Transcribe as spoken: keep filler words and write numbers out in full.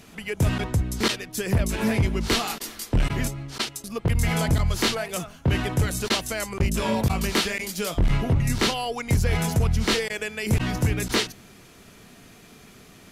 Be another headed to heaven hanging with Pop. He's look at me like I'm a slanger, making threats to my family, dog, I'm in danger. Who do you call when these agents want you dead and they hit these penitentiaries?